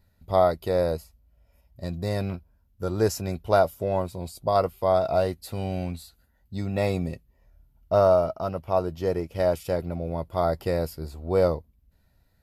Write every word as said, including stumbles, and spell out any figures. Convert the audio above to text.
podcast, and then the listening platforms on Spotify, iTunes, you name it. Uh, unapologetic hashtag number one podcast as well.